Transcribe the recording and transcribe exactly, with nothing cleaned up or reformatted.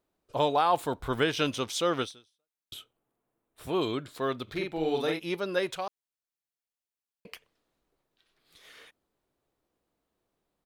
allow for provisions of services, food for the people, people they even they talk.